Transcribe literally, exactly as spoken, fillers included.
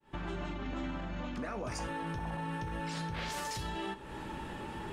Now what?